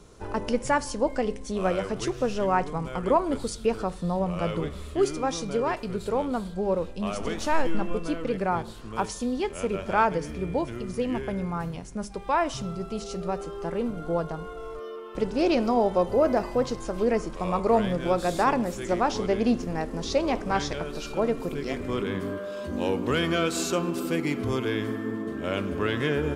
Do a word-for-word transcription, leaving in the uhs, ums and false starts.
От лица всего коллектива я хочу пожелать вам огромных успехов в новом году. Пусть ваши дела идут ровно в гору и не встречают на пути преград, а в семье царит радость, любовь и взаимопонимание. С наступающим две тысячи двадцать вторым годом! В преддверии Нового года хочется выразить вам огромную благодарность за ваше доверительное отношение к нашей автошколе «Курьер».